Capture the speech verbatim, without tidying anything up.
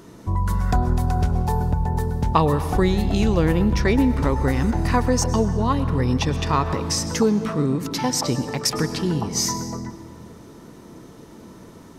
Our free e-learning training program covers a wide range of topics to improve testing expertise.